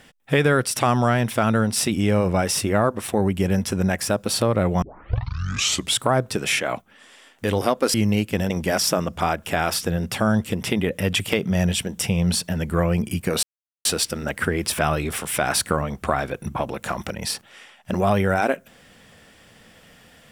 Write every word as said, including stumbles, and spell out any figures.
Hey there, it's Tom Ryan, founder and C E O of I C R. Before we get into the next episode, I want you to subscribe to the show. It'll help us unique and in guests on the podcast, and in turn continue to educate management teams and the growing ecosystem that creates value for fast-growing private and public companies. And while you're at it,